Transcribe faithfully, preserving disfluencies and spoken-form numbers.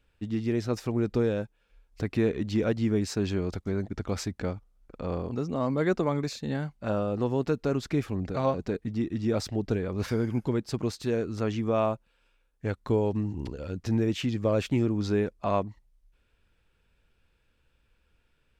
Jediný snad film, kde to je, tak je Jdi a dívej se, že jo, takový ta klasika. Uh, Neznám, jak je to v angličtině? Uh, no, to je, to je ruský film, to je, to je Jdi, Jdi a smotry. A to je klukovic, co prostě zažívá jako ty největší váleční hrůzy a